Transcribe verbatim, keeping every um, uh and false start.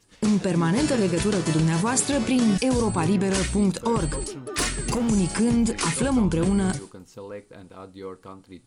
În permanentă legătură cu dumneavoastră prin europa liberă punct org. Comunicând, aflăm împreună